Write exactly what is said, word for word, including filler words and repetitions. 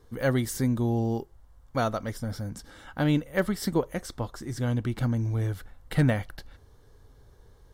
every single... Well, that makes no sense. I mean, every single Xbox is going to be coming with Kinect.